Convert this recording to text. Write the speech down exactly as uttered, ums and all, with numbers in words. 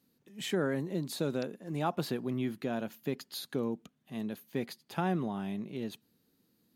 Sure. And, and so the and the opposite, when you've got a fixed scope and a fixed timeline, is